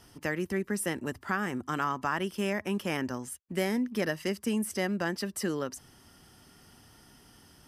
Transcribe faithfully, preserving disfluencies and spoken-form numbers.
thirty-three percent with Prime on all body care and candles. Then get a fifteen stem bunch of tulips